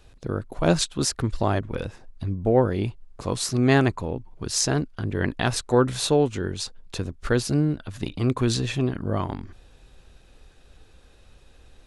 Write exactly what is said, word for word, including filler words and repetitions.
The request was complied with, and Bori, closely manacled, was sent under an escort of soldiers to the prison of the Inquisition at Rome.